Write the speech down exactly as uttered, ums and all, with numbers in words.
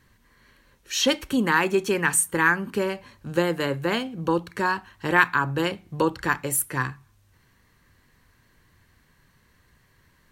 Všetky nájdete na stránke w w w bodka rab bodka es ka.